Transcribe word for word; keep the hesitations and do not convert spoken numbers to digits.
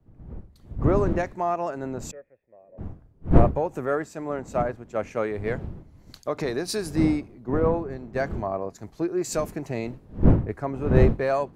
Grill and deck model, and then the surface model. Uh, both are very similar in size, which I'll show you here. Okay, this is the grill and deck model. It's completely self-contained. It comes with a bail